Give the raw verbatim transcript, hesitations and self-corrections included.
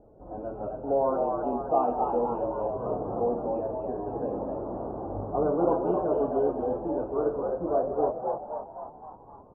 And then the floor inside the building will go into the exterior space. Other little details we do, you can see the vertical two by four.